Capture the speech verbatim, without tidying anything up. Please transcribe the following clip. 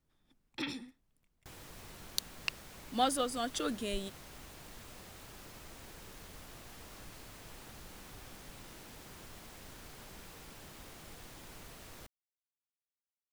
Mɔzɔzɔ tso gɛ yi.